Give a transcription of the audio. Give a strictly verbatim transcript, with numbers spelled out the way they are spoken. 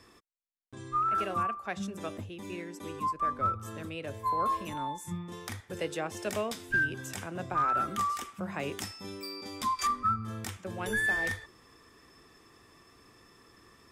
I get a lot of questions about the hay feeders we use with our goats. They're made of four panels with adjustable feet on the bottom for height. The one side